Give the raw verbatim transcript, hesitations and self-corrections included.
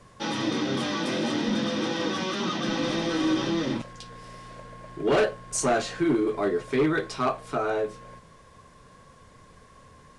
What slash who are your favorite top five